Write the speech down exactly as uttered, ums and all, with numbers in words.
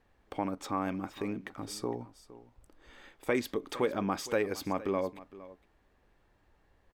Upon a time, I think I saw. Facebook, Twitter, my status, my blog.